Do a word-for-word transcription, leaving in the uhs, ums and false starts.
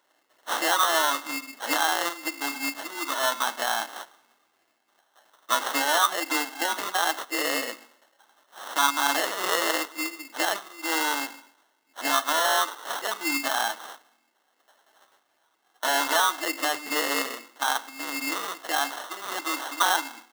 Secara lain dibenci Ramadan. Masyarakat Indonesia kamare injango jawab kemudian orang berkata ahli kasih Rusman